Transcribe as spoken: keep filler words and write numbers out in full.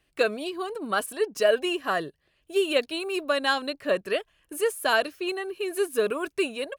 کٔمی ہُنٛد مسلہٕ جلدی حل، یہ یقینی بناونہٕ خٲطرٕ ز صارفینن ہنٛزٕ ضروٗرتہٕ ین